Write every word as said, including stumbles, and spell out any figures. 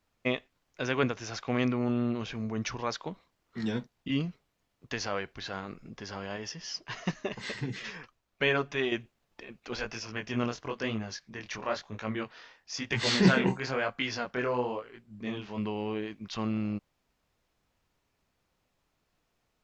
Eh, haz de cuenta, te estás comiendo un, o sea, un buen churrasco Ya. y te sabe, pues a, te sabe a heces, pero te, te- o sea, te estás metiendo las proteínas del churrasco. En cambio, si te comes algo que sabe a pizza, pero en el fondo eh, son